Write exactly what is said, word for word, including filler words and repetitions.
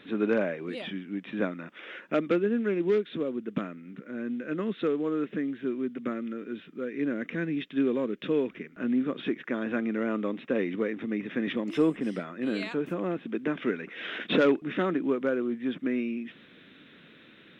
of the Day, which, yeah. is, which is out now. Um, but they didn't really work so well with the band. And, and also, one of the things that with the band was that, you know, I kind of used to do a lot of talking. And you've got six guys hanging around on stage waiting for me to finish what I'm talking about, you know. Yeah. So I thought, oh, that's a bit daft, really. So we found it worked better with just me